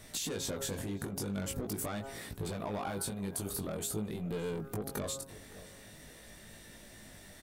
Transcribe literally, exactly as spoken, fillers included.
Yes, zou ik zeggen, je kunt uh, naar Spotify. Er zijn alle uitzendingen terug te luisteren in de podcast